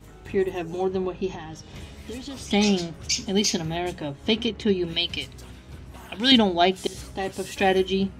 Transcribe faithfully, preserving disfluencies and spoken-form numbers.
appear to have more than what he has. There's a saying, at least in America, fake it till you make it. I really don't like this type of strategy.